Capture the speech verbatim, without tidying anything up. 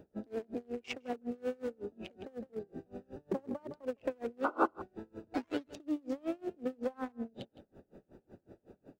chevalier, château, pour battre les chevaliers, il faut utiliser les armes.